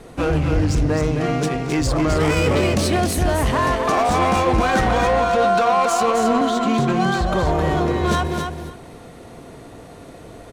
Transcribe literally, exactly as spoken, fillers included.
His name is Murray. Oh, when both the dogs are who's keeping score.